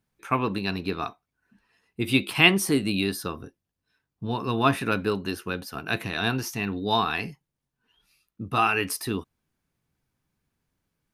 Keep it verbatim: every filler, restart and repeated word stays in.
probably going to give up. If you can see the use of it, what, why should I build this website? Okay, I understand why, but it's too